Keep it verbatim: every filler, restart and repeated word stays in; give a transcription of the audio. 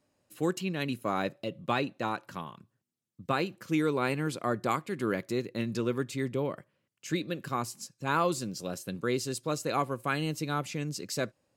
fourteen ninety-five at Byte dot com. Byte clear aligners are doctor-directed and delivered to your door. Treatment costs thousands less than braces, plus they offer financing options, accept